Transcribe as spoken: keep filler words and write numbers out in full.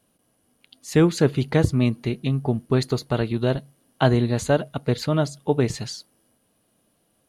Se usa eficazmente en compuestos para ayudar adelgazar a personas obesas.